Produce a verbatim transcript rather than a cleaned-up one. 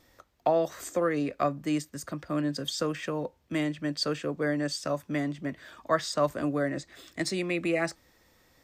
all three of these, these components of social management, social awareness, self-management, or self-awareness. And so you may be asking,